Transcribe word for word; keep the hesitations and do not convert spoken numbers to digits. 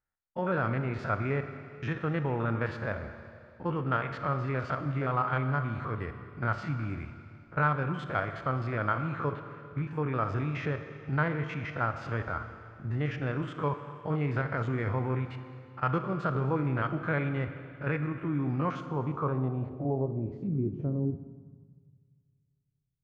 Oveľa menej sa vie, že to nebol len western. Podobná expanzia sa udiala aj na východe, na Sibíri. Práve ruská expanzia na východ vytvorila z ríše najväčší štát sveta. Dnešné Rusko o nej zakazuje hovoriť a dokonca do vojny na Ukrajine rekrutujú množstvo vykorenených pôvodných Sibírčanov,